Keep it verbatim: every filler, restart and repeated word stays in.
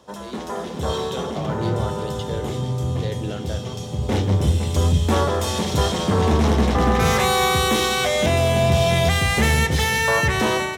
A. Doctor Audio Adventure Dead London.